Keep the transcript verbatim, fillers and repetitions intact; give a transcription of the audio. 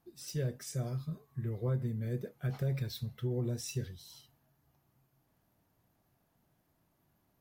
Cyaxare, le roi des Mèdes, attaque à son tour la Syrie.